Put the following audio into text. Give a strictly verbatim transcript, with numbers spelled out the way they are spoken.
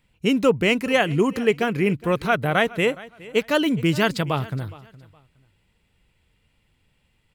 ᱤᱧ ᱫᱚ ᱵᱮᱝᱠ ᱨᱮᱭᱟᱜ ᱞᱩᱴ ᱞᱮᱠᱟᱱ ᱨᱤᱱ ᱯᱨᱚᱛᱷᱟ ᱫᱟᱨᱟᱭ ᱛᱮ ᱮᱠᱟᱞᱤᱧ ᱵᱮᱡᱟᱨ ᱪᱟᱵᱟ ᱟᱠᱟᱱᱟ ᱾